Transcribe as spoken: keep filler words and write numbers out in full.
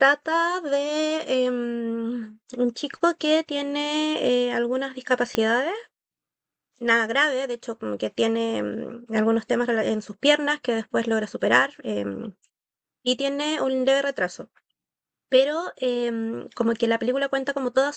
Trata de em, un chico que tiene eh, algunas discapacidades, nada grave, de hecho como que tiene em, algunos temas rela- en sus piernas que después logra superar, em, y tiene un leve retraso. Pero em, como que la película cuenta como toda